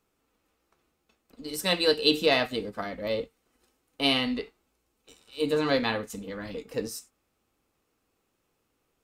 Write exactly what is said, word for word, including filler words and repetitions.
it's going to be like A P I update required, right? And it doesn't really matter what's in here, right? Because